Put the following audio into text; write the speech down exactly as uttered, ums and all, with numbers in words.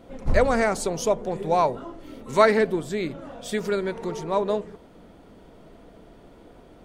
É uma reação só pontual? Vai reduzir se o enfrentamento continuar ou não?